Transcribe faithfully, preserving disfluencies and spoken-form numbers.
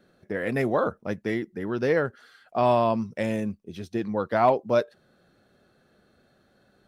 there, and they were like they they were there, um, and it just didn't work out. But